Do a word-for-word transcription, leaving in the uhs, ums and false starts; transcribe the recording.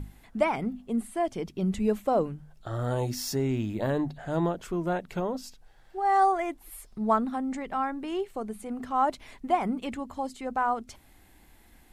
Then insert it into your phone. I see. And how much will that cost? Well, it's one hundred R M B for the SIM card. Then it will cost you about